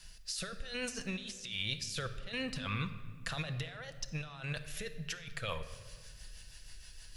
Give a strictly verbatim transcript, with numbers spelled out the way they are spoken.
Serpens nisi serpentum comederit non fit Draco.